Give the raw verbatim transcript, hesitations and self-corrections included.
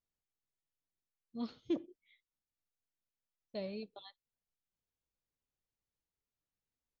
सही बात।